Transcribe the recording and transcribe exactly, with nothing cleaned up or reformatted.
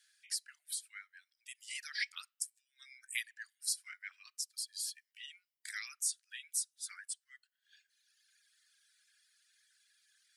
Berufsfeuerwehren. Und in jeder Stadt, wo man eine Berufsfeuerwehr hat, das ist in Wien, Graz, Linz, Salzburg,